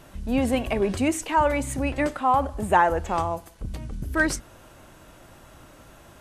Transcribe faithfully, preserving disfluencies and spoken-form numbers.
using a reduced calorie sweetener called xylitol. First,